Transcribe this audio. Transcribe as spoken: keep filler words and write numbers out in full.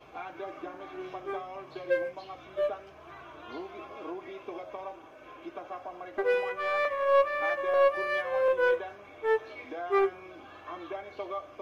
Ada James Wimbandal dari Humbang Sembilan, Rudi, Rudi Tugatorok, kita sapa mereka semuanya. Ada Kurniawan di Medan dan Hamdani Toga